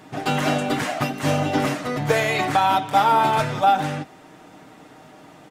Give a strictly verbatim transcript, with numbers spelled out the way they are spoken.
Bem, ba, ba, ba.